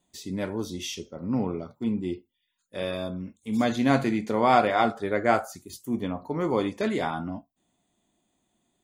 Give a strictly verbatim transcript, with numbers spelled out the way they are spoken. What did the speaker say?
si innervosisce per nulla. Quindi ehm, immaginate di trovare altri ragazzi che studiano come voi l'italiano